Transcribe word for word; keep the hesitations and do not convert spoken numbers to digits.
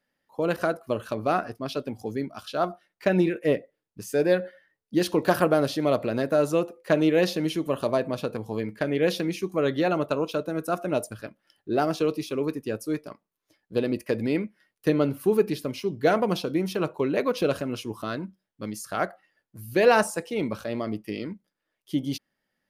כל אחד כבר חווה את מה שאתם חווים עכשיו, כנראה, בסדר? יש כל כך הרבה אנשים על הפלנטה הזאת, כנראה שמישהו כבר חווה את מה שאתם חווים, כנראה שמישהו כבר הגיע למטרות שאתם הצבתם לעצמכם, למה שלא תשאלו ותתייעצו איתם? ולמתקדמים, תמנפו ותשתמשו גם במשאבים של הקולגות שלכם לשולחן, במשחק, ולעסקים בחיים האמיתיים, כי גישה